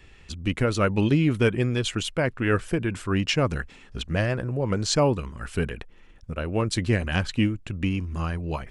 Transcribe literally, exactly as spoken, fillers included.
because I believe that in this respect we are fitted for each other, as man and woman seldom are fitted, that I once again ask you to be my wife.